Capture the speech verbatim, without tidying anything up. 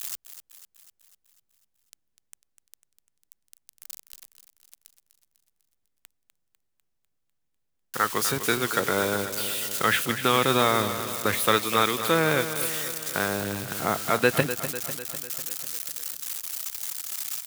Ah, com certeza, cara. É, eu acho muito da hora da, da história do Naruto é, é a, a, dete-